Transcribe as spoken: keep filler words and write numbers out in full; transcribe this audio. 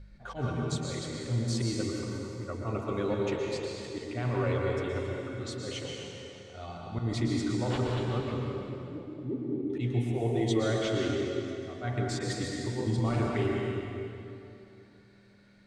common in space. You don't see them from, you know, run-of-the-mill objects. To be a gamma ray emitter, you have to be pretty special. Uh, when we see these colossal explosions, people thought these were actually, uh, back in the sixties, people thought these might have been